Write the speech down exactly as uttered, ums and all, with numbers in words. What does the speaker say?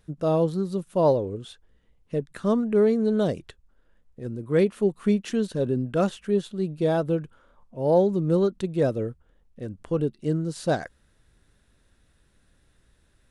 and thousands of followers had come during the night, and the grateful creatures had industriously gathered all the millet together and put it in the sack.